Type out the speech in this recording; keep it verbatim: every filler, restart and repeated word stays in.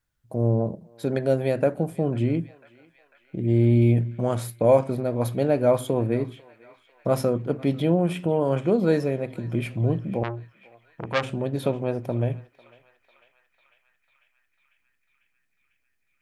com, se eu não me engano, vem até com fundi e umas tortas, um negócio bem legal, sorvete. Nossa, eu, eu pedi uns, umas duas vezes aí naquele bicho, muito bom. Eu gosto muito de sobremesa também.